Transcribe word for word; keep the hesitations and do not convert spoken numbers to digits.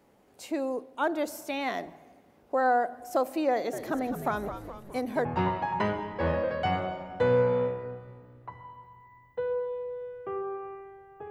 to understand where Sophia is coming from in her.